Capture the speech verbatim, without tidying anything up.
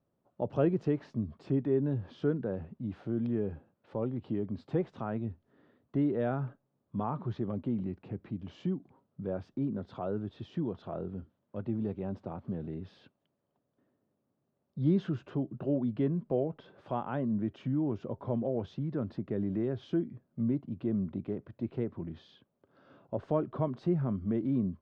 Og prædiketeksten til denne søndag ifølge Folkekirkens tekstrække, det er Markus evangeliet kapitel syv, vers enogtredive til syvogtredive, og det vil jeg gerne starte med at læse. Jesus tog, drog igen bort fra egnen ved Tyrus og kom over Sidon til Galilæas sø midt igennem Dekapolis. Og folk kom til ham med en,